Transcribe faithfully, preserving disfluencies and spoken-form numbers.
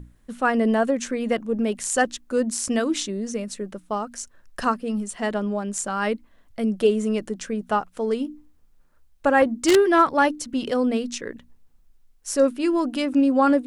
"To find another tree that would make such good snowshoes," answered the fox, cocking his head on one side and gazing at the tree thoughtfully. "But I do not like to be ill-natured. So if you will give me one of